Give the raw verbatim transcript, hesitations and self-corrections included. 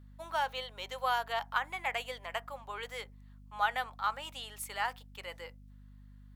பூங்காவில் மெதுவாக அன்ன நடையில் நடக்கும் பொழுது மனம் அமைதியில் சிலாகிக்கிறது.